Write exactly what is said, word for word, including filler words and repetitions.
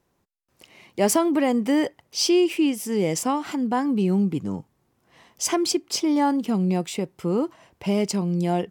여성 브랜드 시휘즈에서 한방 미용 비누, 삼십칠 년 경력 셰프 배정열